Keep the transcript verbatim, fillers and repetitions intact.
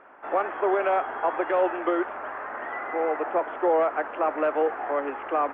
Once the winner of the Golden Boot for the top scorer at club level for his club.